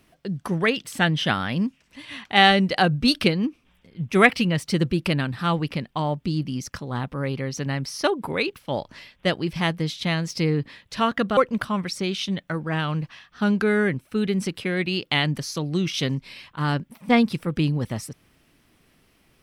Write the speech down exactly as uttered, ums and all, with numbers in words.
great sunshine and a beacon, directing us to the beacon on how we can all be these collaborators. And I'm so grateful that we've had this chance to talk about important conversation around hunger and food insecurity and the solution. Uh, thank you for being with us.